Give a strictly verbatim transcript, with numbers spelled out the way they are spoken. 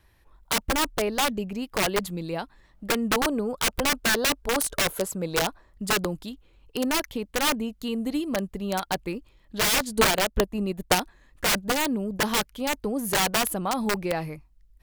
ਆਪਣਾ ਪਹਿਲਾ degree college ਮਿਲਿਆ, ਗੰਡੋਹ ਨੂੰ ਆਪਣਾ ਪਹਿਲਾ ਪੋਸਟ ਆਫ਼ਿਸ ਮਿਲਿਆ, ਜਦੋਂਕਿ ਇਨ੍ਹਾਂ ਖੇਤਰਾਂ ਦੀ ਕੇਂਦਰੀ ਮੰਤਰੀਆਂ ਅਤੇ ਰਾਜ ਦੁਆਰਾ ਪ੍ਰਤੀਨਿਧਤਾ ਕਰਦੀਆਂ ਨੂੰ ਦਹਾਕਿਆਂ ਤੋਂ ਜ਼ਿਆਦਾ ਸਮਾਂ ਹੋ ਗਿਆ ਹੈ।